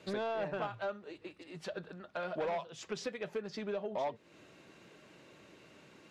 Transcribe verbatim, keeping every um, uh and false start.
Yeah. But um, it, it's a, a, well, a specific affinity with a horse.